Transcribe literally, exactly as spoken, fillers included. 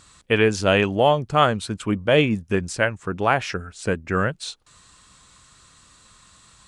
"It is a long time since we bathed in Sanford Lasher," said Durrance.